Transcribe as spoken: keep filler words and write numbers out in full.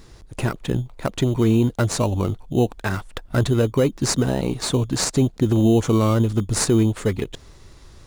The captain, Captain Green, and Solomon walked aft, and to their great dismay saw distinctly the waterline of the pursuing frigate.